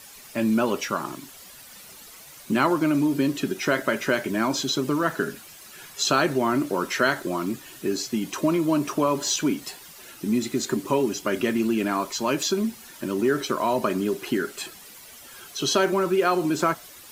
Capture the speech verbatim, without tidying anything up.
and mellotron. Now we're going to move into the track-by-track analysis of the record. Side one, or track one, is the twenty-one twelve Suite. The music is composed by Geddy Lee and Alex Lifeson, and the lyrics are all by Neil Peart. So side one of the album is